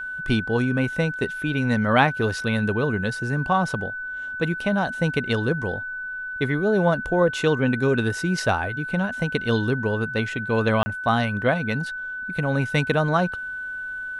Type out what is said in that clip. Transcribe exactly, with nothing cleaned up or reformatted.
people, you may think that feeding them miraculously in the wilderness is impossible, but you cannot think it illiberal. If you really want poor children to go to the seaside, you cannot think it illiberal that they should go there on flying dragons. You can only think it unlikely.